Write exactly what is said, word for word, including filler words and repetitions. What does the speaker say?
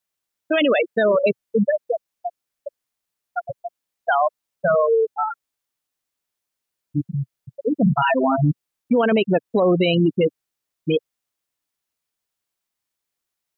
So anyway, so it's it's itself. So um, you can buy one. If you want to make the clothing, you can make